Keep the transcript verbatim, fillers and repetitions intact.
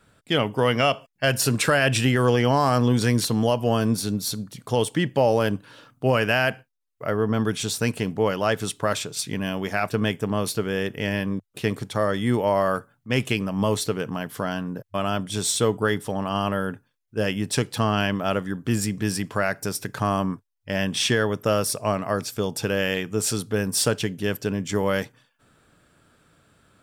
you know, growing up, had some tragedy early on, losing some loved ones and some close people. And boy, that I remember just thinking, boy, life is precious. You know, we have to make the most of it. And Ken Kotaro, you are making the most of it, my friend. And I'm just so grateful and honored that you took time out of your busy, busy practice to come and share with us on Artsville today. This has been such a gift and a joy.